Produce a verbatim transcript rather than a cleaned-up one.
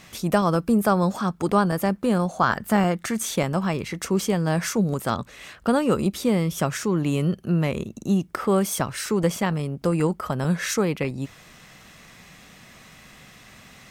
提到的殡葬文化不断的在变化，在之前的话也是出现了树木葬，可能有一片小树林，每一棵小树的下面都有可能睡着一